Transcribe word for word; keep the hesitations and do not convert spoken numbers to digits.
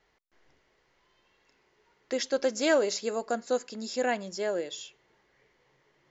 ты что то делаешь его концовке нихера не делаешь